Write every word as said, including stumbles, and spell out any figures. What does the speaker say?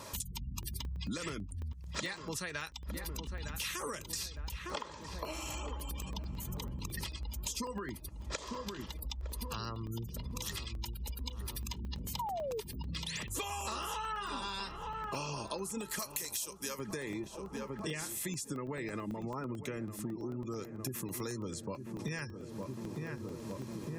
Lemon. Yeah, we'll take that. Yeah, we'll take that. Carrot. We'll take that. Carrot. Strawberry. Strawberry. Um. Ah! Oh, I was in a cupcake shop the other day, the other day, yeah. feasting away, and my mind was going through all the different flavors. But yeah, yeah, yeah.